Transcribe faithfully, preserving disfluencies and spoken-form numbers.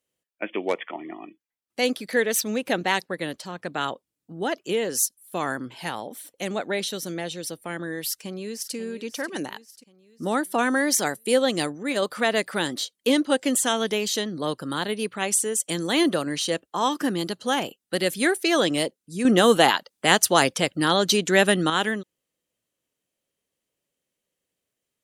as to what's going on. Thank you, Curtis. When we come back, we're going to talk about what is farm health and what ratios and measures of farmers can use to determine that. More farmers are feeling a real credit crunch. Input consolidation, low commodity prices, and land ownership all come into play. But if you're feeling it, you know that. That's why technology-driven modern